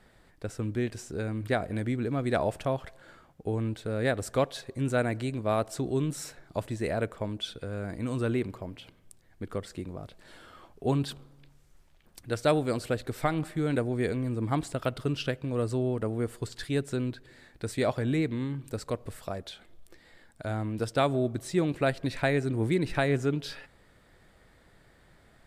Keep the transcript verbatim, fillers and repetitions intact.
Das ist so ein Bild, das ähm, ja, in der Bibel immer wieder auftaucht. Und äh, ja, dass Gott in seiner Gegenwart zu uns auf diese Erde kommt, äh, in unser Leben kommt, mit Gottes Gegenwart. Und dass da, wo wir uns vielleicht gefangen fühlen, da, wo wir irgendwie in so einem Hamsterrad drinstecken oder so, da, wo wir frustriert sind, dass wir auch erleben, dass Gott befreit. Ähm, dass da, wo Beziehungen vielleicht nicht heil sind, wo wir nicht heil sind,